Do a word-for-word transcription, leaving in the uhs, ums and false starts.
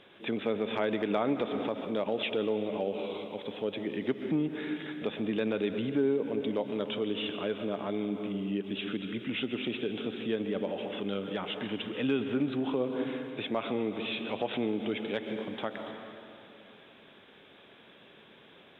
beziehungsweise das Heilige Land, das umfasst in der Ausstellung auch, auch das heutige Ägypten. Das sind die Länder der Bibel und die locken natürlich Reisende an, die sich für die biblische Geschichte interessieren, die aber auch auf so eine ja, spirituelle Sinnsuche sich machen, sich erhoffen durch direkten Kontakt